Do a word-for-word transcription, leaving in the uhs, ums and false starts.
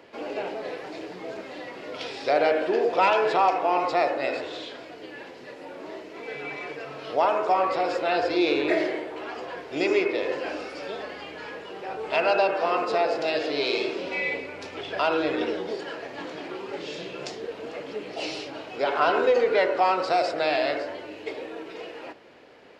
There are two kinds of consciousness. One consciousness is limited. Another consciousness is unlimited. The unlimited consciousness